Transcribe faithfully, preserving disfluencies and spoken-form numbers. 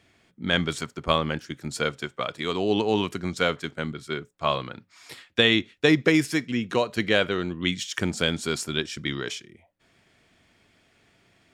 members of the Parliamentary Conservative Party, or all, all of the Conservative members of Parliament. They they basically got together and reached consensus that it should be Rishi.